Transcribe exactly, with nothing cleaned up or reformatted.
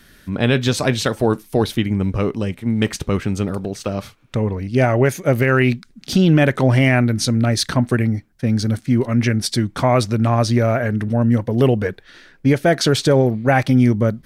And it just, I just start for, force feeding them po- like mixed potions and herbal stuff. Totally. Yeah. With a very keen medical hand and some nice comforting things and a few unguents to cause the nausea and warm you up a little bit. The effects are still racking you, but